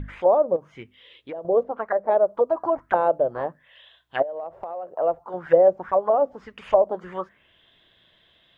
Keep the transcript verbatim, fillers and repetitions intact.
performance e a moça tá com a cara toda cortada, né? Aí ela fala, ela conversa, fala, nossa, sinto falta de você.